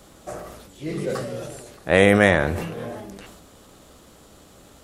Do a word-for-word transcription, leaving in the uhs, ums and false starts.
Jesus. Amen.